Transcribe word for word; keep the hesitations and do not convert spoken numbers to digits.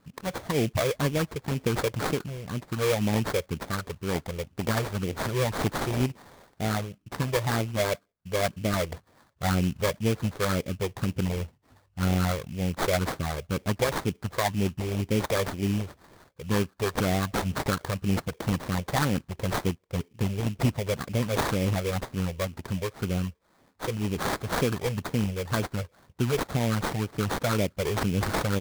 let's hope. I, I'd like to think there's like a certain entrepreneurial mindset that's hard to break, and the, the guys that will succeed um, tend to have that that bug um, that working for a, a big company uh, won't satisfy. But I guess the, the problem would be those guys leave their, their jobs and start companies but can't find talent because they, they, they need people that don't necessarily have the entrepreneurial bug to come work for them. Somebody that's, that's sort of in between, that has the, the risk tolerance to work for a startup but isn't necessarily